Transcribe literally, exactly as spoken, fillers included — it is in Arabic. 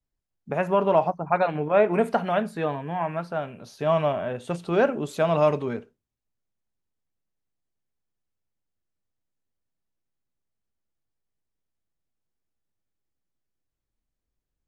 بحيث برضو لو حصل حاجه على الموبايل، ونفتح نوعين صيانه، نوع مثلا الصيانه السوفت وير والصيانه الهاردوير.